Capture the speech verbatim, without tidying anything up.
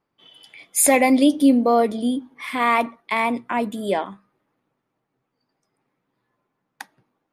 Suddenly Kimberly had an idea.